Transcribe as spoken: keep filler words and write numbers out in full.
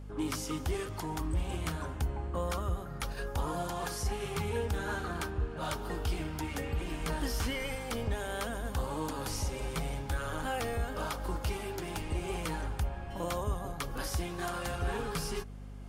nisije kumia. Oh, oh, sina pa kukimbilia. Sina, oh, sina pa kukimbilia. Oh, basi na wewe usi